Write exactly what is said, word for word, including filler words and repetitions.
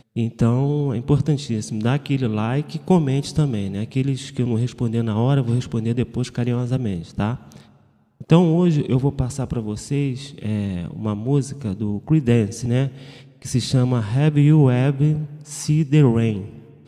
Então, é importantíssimo. Dá aquele like e comente também, né? Aqueles que eu não responder na hora, eu vou responder depois carinhosamente, tá? Então, hoje eu vou passar para vocês é, uma música do Creedence, né? Que se chama Have You Ever Seen the Rain?